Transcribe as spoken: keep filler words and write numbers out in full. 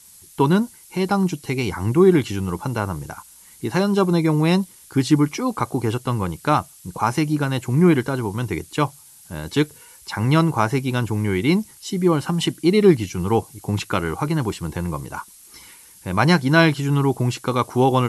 또는 해당 주택의 양도일을 기준으로 판단합니다. 이 사연자분의 경우엔 그 집을 쭉 갖고 계셨던 거니까 과세기간의 종료일을 따져보면 되겠죠. 에, 즉 작년 과세기간 종료일인 십이월 삼십일일을 기준으로 이 공시가를 확인해 보시면 되는 겁니다. 에, 만약 이날 기준으로 공시가가 구억 원을